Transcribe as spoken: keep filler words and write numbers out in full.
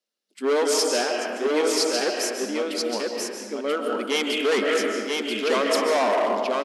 Drills, stats, videos, tips, videos, tips. You can learn from the game's greats. The game's John Sproul. John